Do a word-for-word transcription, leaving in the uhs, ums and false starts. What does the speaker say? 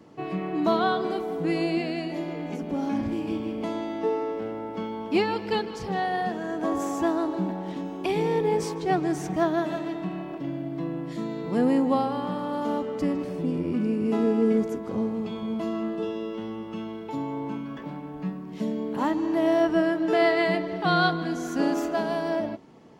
You can tell the sun in his jealous sky when we walked in fields of gold. I never made promises that